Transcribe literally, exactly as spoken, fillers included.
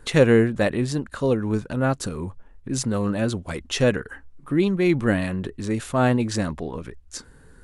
Cheddar that isn't colored with annatto is known as white cheddar. Green Bay brand is a fine example of it.